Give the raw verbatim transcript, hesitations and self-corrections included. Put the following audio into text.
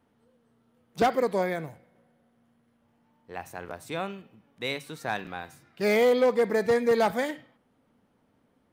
Ya, pero todavía no. La salvación de sus almas. ¿Qué es lo que pretende la fe?